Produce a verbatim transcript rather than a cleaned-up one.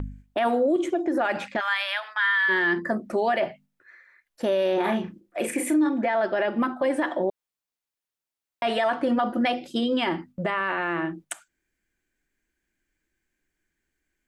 É o último episódio, que ela é uma cantora, que é... Ai, esqueci o nome dela agora, alguma coisa... Aí ela tem uma bonequinha da...